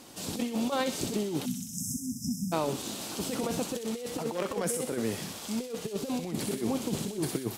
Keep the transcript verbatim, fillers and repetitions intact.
frio, mais frio. Você começa a tremer, tremer Agora tremer. começa a tremer. Meu Deus, é muito, muito frio, muito frio. Muito frio.